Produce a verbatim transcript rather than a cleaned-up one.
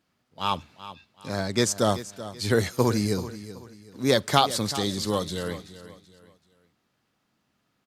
Wow. Wow. Uh, good stuff. Good stuff. Jerry Odio. We have cops on stage as well, Jerry.